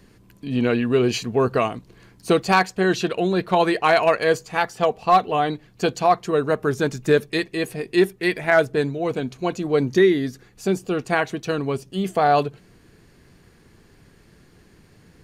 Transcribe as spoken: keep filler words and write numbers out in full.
you know, you really should work on. So taxpayers should only call the I R S Tax Help Hotline to talk to a representative if, if, if it has been more than twenty-one days since their tax return was e-filed